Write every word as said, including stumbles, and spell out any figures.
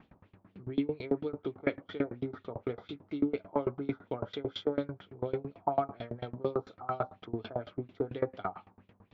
being able to capture this complexity all these processions going on enables us to have richer data.